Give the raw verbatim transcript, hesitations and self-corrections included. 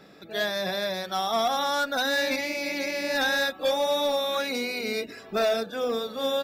कहना नहीं है कोई